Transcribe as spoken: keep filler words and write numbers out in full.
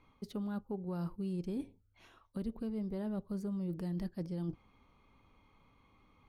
Eky'omwaka ogwahwire orikwebembera abakozi omu Uganda akagira ngu